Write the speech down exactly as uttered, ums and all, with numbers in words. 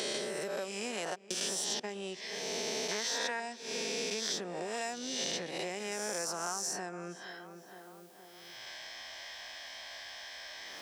wypełnienie takiej przestrzeni jeszcze większym bólem, cierpieniem, rezonansem.